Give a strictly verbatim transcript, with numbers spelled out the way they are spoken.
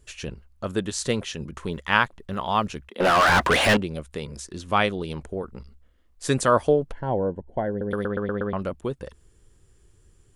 of the distinction between act and object in our apprehending of things is vitally important, since our whole power of acquiring wound up with it.